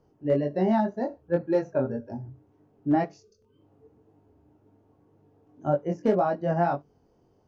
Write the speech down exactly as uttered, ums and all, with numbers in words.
ले लेते हैं, यहाँ से रिप्लेस कर देते हैं, नेक्स्ट। और इसके बाद जो है आप